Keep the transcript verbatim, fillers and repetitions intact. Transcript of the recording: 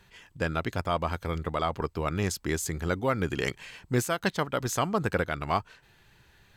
දැන් අපි කතා බහ කරන්න බලාපොරොත්තු වන්නේ එස් බී එස් සිංහල ගුවන්විදුලියෙන්. මේ සාකච්ඡාවට අපි සම්බන්ධ කරගන්නවා